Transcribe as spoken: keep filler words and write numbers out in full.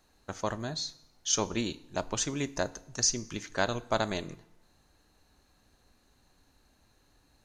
Reformes s'obrí la possibilitat de simplificar el parament.